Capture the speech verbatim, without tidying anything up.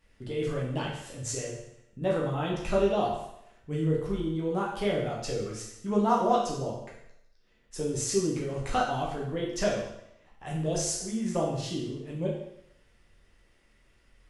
He gave her a knife and said, "Never mind, cut it off. When you are queen, you will not care about toes. You will not want to walk." So the silly girl cut off her great toe, and thus squeezed on the shoe and went